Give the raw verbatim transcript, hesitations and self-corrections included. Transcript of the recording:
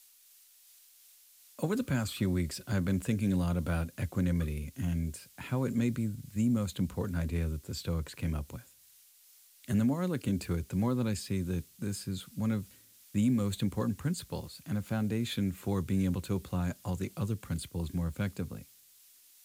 Over the past few weeks, I've been thinking a lot about equanimity and how it may be the most important idea that the Stoics came up with. And the more I look into it, the more that I see that this is one of the most important principles and a foundation for being able to apply all the other principles more effectively.